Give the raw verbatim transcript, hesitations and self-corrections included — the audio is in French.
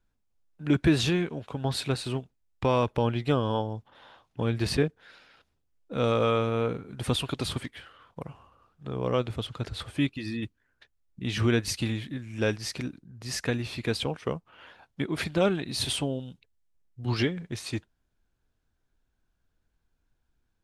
Le P S G ont commencé la saison pas, pas en Ligue un, hein, en, en L D C, euh, de façon catastrophique. Voilà. De, voilà, de façon catastrophique. Ils, y- ils jouaient la, disquali- la disqual- disqualification, tu vois. Mais au final, ils se sont bougés et c'est